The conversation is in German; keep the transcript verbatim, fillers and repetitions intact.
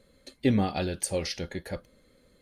Immer alle Zollstöcke kapp